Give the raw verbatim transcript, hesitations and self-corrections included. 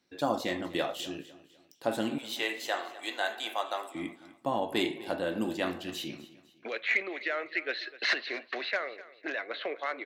赵先生表示，他曾预先向云南地方当局报备他的怒江之行。我去怒江这个事事情不像那两个送花女